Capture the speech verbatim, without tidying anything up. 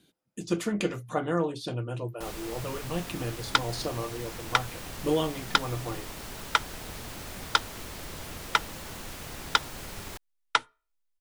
It's a trinket of primarily sentimental value, although it might command a small sum on the open market, belonging to one of my own.